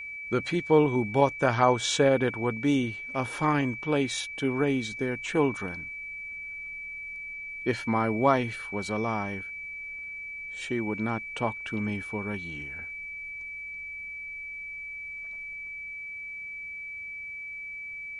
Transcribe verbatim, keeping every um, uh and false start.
The people who bought the house said it would be a fine place to raise their children. If my wife was alive, she would not talk to me for a year.